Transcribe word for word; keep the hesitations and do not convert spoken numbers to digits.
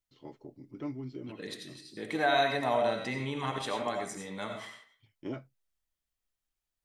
drauf gucken. Und dann wurden sie immer Richtig. Ja, genau, genau. Den Meme habe ich auch mal gesehen, ne? Ja.